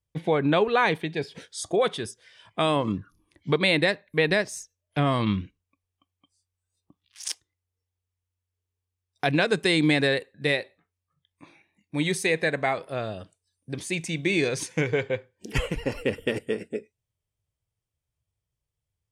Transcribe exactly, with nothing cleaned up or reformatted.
for no life. It just scorches. Um, but man, that man, that's um another thing, man. That that when you said that about uh them C T bills.